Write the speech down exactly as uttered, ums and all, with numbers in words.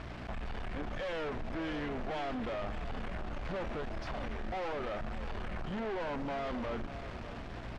in every wonder, perfect order. You are my